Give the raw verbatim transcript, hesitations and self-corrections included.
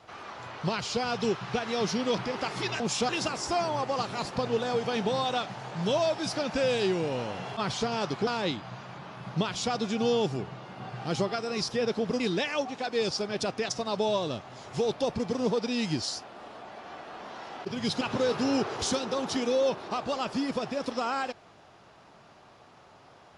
Machado, Daniel Júnior tenta a finalização, a bola raspa no Léo e vai embora. Novo escanteio. Machado, cai. Machado de novo. A jogada na esquerda com o Bruno. Léo de cabeça, mete a testa na bola. Voltou para o Bruno Rodrigues. Rodrigues para o Edu. Xandão tirou. A bola viva dentro da área.